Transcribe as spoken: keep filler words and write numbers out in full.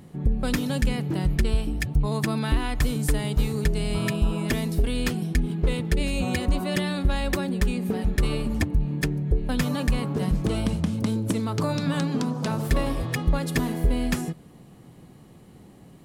When you no get that day, over my heart inside you day, rent free, baby, a different vibe when you give and take. When you no get that day, into my come and move cafe, watch my face.